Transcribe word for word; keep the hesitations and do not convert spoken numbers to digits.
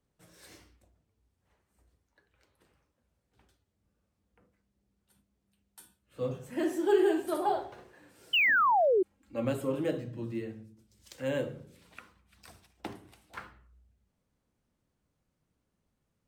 Sor. Sen soruyorsun salak. Lan ben sordum ya Deadpool diye. He.